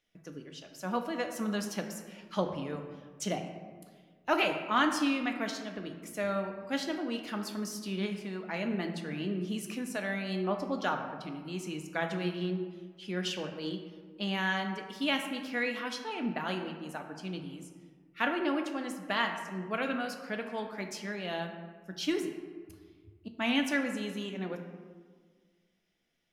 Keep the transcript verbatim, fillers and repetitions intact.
effective leadership. So hopefully that some of those tips help you today. Okay, on to my question of the week. So question of the week comes from a student who I am mentoring. He's considering multiple job opportunities. He's graduating here shortly. And he asked me, Carrie, how should I evaluate these opportunities? How do I know which one is best? And what are the most critical criteria for choosing? My answer was easy, and it was